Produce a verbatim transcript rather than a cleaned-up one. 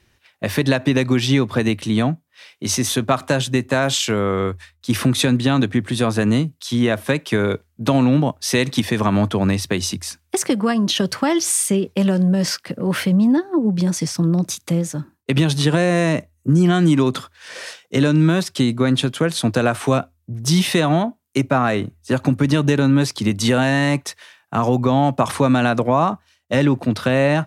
Elle fait de la pédagogie auprès des clients. Et c'est ce partage des tâches euh, qui fonctionne bien depuis plusieurs années qui a fait que, dans l'ombre, c'est elle qui fait vraiment tourner SpaceX. Est-ce que Gwynne Shotwell, c'est Elon Musk au féminin ou bien c'est son antithèse ? Eh bien, je dirais ni l'un ni l'autre. Elon Musk et Gwynne Shotwell sont à la fois différents et pareils. C'est-à-dire qu'on peut dire d'Elon Musk qu'il est direct, arrogant, parfois maladroit. Elle, au contraire,